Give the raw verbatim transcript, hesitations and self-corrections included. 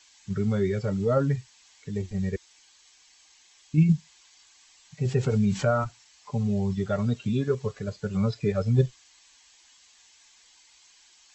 un ritmo de vida saludable que les genere y que te permita como llegar a un equilibrio, porque las personas que hacen de